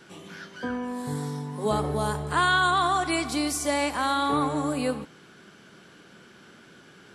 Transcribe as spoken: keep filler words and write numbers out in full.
What, what, how did you say, oh, you